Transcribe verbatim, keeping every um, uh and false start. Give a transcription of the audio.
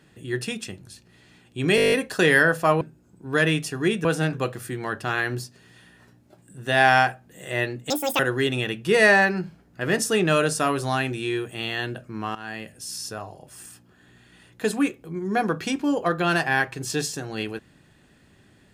your teachings. You made it clear, if I was ready to read the book a few more times, that, and instantly started reading it again, I eventually noticed I was lying to you and myself. Because we, remember, people are going to act consistently with